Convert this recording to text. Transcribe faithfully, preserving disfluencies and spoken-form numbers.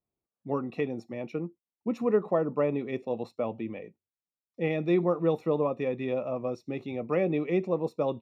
Mordenkainen's mansion, which would have required a brand new eighth level spell be made. And they weren't real thrilled about the idea of us making a brand new eighth level spell